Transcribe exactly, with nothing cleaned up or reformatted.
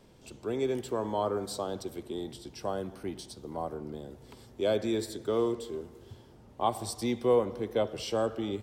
to bring it into our modern scientific age, to try and preach to the modern man. The idea is to go to Office Depot and pick up a Sharpie